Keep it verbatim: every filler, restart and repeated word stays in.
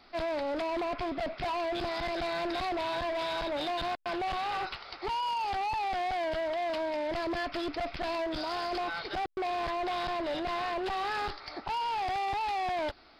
People say la la la la la la la. Oh,